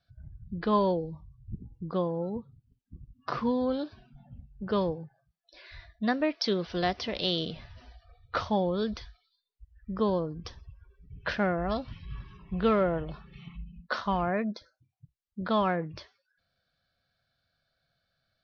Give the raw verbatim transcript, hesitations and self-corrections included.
go, go, cool, go. Number two for letter A, cold, gold, curl, girl, card, guard.